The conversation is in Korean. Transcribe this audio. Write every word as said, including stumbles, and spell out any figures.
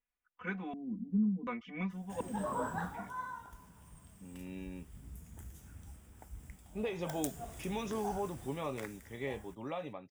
그래도 이재명보단 김문수 후보가 더 나다고 생각해요. 음. 근데 이제 뭐 김문수 후보도 보면은 되게 뭐 논란이 많.